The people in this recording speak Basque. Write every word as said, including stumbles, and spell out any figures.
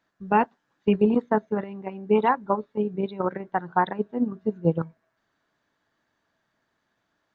Bat, zibilizazioaren gainbehera gauzei bere horretan jarraitzen utziz gero.